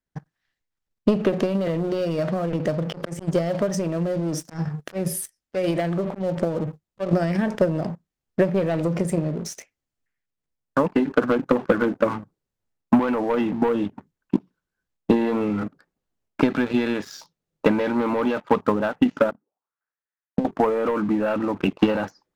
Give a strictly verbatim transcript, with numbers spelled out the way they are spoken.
Mi propio dinero es mi bebida favorita porque pues si ya de por sí no me gusta, pues pedir algo como por, por no dejar, pues no. Prefiero algo que sí me guste. Ok, perfecto, perfecto. Bueno, voy, voy. Em, ¿qué prefieres? ¿Tener memoria fotográfica o poder olvidar lo que quieras?